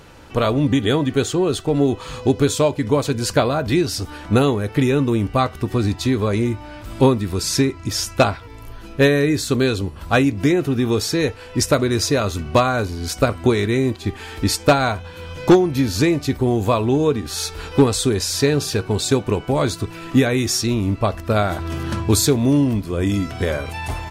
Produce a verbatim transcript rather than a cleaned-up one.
para um bilhão de pessoas, como o pessoal que gosta de escalar diz. Não, é criando um impacto positivo aí onde você está. É isso mesmo, aí dentro de você, estabelecer as bases, estar coerente, estar condizente com os valores, com a sua essência, com o seu propósito, e aí sim impactar o seu mundo aí perto.